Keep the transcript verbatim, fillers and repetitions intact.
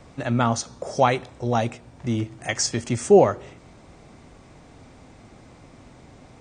a mouse quite like the X fifty-four.